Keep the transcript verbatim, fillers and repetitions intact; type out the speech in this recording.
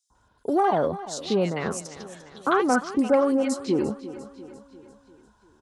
Well, she announced, I must be going in too.